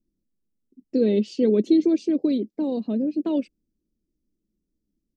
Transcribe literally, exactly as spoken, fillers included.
对，是，我听说是会倒好像是倒数